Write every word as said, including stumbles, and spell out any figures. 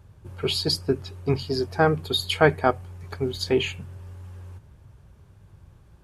He persisted in his attempt to strike up a conversation.